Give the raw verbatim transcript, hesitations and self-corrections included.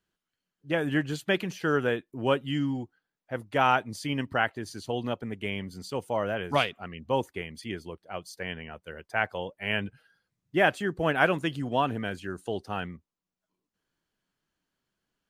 Yeah, you're just making sure that what you have got and seen in practice is holding up in the games. And so far that is right. I mean, both games, he has looked outstanding out there at tackle. And yeah, to your point, I don't think you want him as your full-time